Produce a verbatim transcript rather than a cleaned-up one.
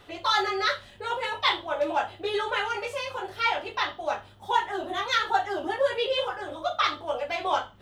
ในตอนนั้นนะโรงพยาบาลปั่นป่วนไปหมดบีรู้ไหมว่าไม่ใช่คนไข้หรอกที่ปั่นป่วนคนอื่นพนักงานคนอื่นเพื่อนๆพี่ๆคนอื่นเขาก็ปั่นป่วนกันไปหมด